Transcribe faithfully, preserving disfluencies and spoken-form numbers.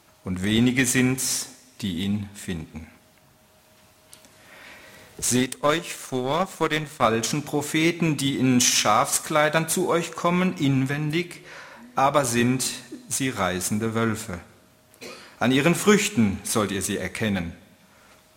Und wenige sind's, die ihn finden. Seht euch vor vor den falschen Propheten, die in Schafskleidern zu euch kommen, inwendig, aber sind sie reißende Wölfe. An ihren Früchten sollt ihr sie erkennen.